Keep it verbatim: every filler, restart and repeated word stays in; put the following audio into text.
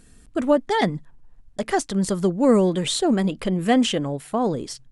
But what then? The customs of the world are so many conventional follies.